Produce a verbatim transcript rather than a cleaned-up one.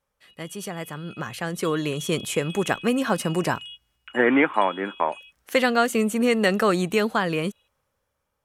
那接下来咱们马上就连线全部长。喂，你好，全部长。哎，您好，您好。非常高兴今天能够以电话连